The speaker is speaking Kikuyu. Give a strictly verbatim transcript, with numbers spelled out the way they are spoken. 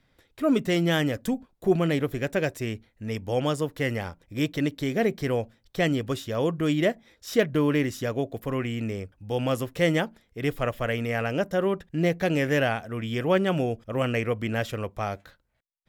Kilomita inyanya tu kuma Nairobi gatagati ni Bomas of Kenya. Giki ni kigarikiro kia nyimbo cia unduire cia nduriri cia guku bururi-ini. Bomas of Kenya iri barabara-ini ya Lang'ata Road ne kang'ethera rurie rwa nyamu rwa Nairobi National Park.